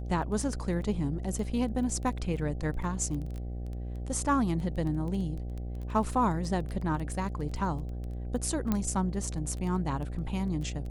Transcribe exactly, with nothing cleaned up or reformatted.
That was as clear to him as if he had been a spectator at their passing. The stallion had been in the lead. How far, Zeb could not exactly tell, but certainly some distance beyond that of companionship.